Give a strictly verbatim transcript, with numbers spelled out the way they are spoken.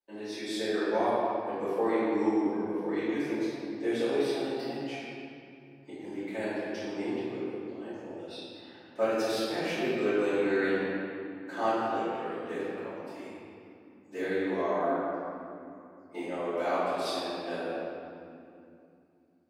And as you sit or walk, and before you move or before you do things, there's always some intention. You can begin to tune into it with mindfulness. But it's especially good when you're in conflict or in difficulty. There you are, you know, about to send a,